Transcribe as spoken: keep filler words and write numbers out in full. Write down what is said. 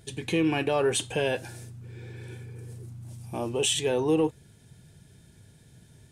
She became my daughter's pet, uh, but she's got a little